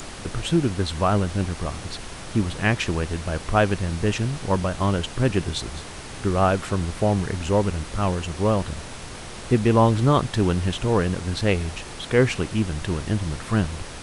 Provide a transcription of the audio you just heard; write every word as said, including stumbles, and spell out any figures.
the pursuit of this violent enterprise, he was actuated by private ambition or by honest prejudices, derived from the former exorbitant powers of royalty. It belongs not to an historian of his age, scarcely even to an intimate friend,